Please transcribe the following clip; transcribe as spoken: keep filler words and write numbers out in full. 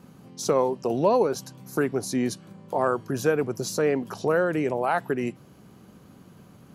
So the lowest frequencies are presented with the same clarity and alacrity